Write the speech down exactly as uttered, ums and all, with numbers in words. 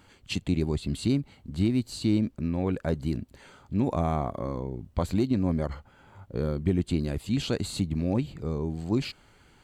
четыре восемь семь девять семь ноль один. Ну а э, последний номер э, бюллетеня афиша, седьмой, э, выше.